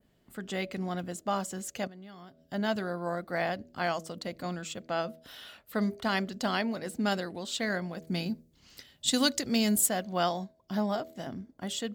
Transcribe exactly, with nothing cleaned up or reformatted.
for Jake and one of his bosses, Kevin Yount, another Aurora grad I also take ownership of from time to time when his mother will share him with me. She looked at me and said, well, I love them. I should